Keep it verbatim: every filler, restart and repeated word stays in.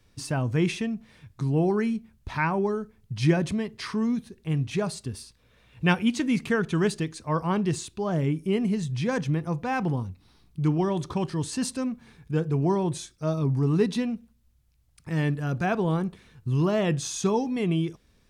salvation, glory, power, judgment, truth, and justice. Now, each of these characteristics are on display in his judgment of Babylon, the world's cultural system, the, the world's uh, religion. And uh, Babylon led so many